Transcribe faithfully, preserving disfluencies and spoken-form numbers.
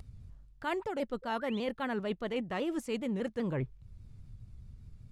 கண் துடைப்புக்காக நேர்காணல் வைப்பதை தயவு செய்து நிறுத்துங்கள்.